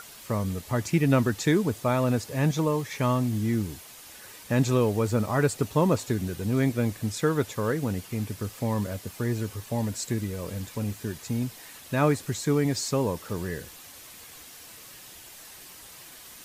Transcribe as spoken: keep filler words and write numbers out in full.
from the Partita number two with violinist Angelo Xiang Yu. Angelo was an artist diploma student at the New England Conservatory when he came to perform at the Fraser Performance Studio in twenty thirteen. Now he's pursuing a solo career.